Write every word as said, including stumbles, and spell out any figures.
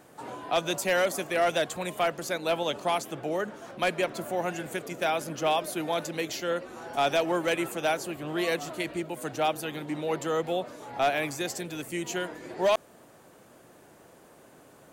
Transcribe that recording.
of the tariffs, if they are that twenty-five percent level across the board, might be up to four hundred fifty thousand jobs. So we want to make sure uh, that we're ready for that, so we can re-educate people for jobs that are going to be more durable uh, and exist into the future. We're